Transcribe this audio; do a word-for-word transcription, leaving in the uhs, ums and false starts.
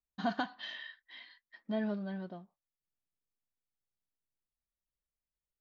なるほど、なるほど。